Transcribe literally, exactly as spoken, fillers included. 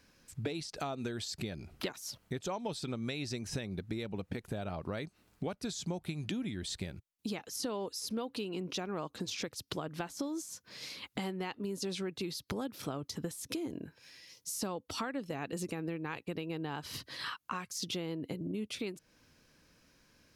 based on their skin. Yes. It's almost an amazing thing to be able to pick that out, right? What does smoking do to your skin? Yeah, so smoking in general constricts blood vessels, and that means there's reduced blood flow to the skin. So part of that is, again, they're not getting enough oxygen and nutrients.